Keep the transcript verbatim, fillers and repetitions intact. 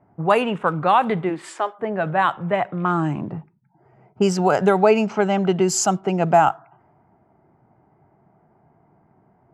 waiting for God to do something about that mind. He's, they're waiting for them to do something about